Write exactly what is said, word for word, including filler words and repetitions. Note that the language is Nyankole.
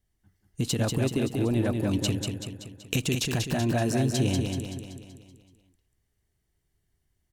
ekirakuleetera kubonera ku nkira ekyo kikatangaza enkyende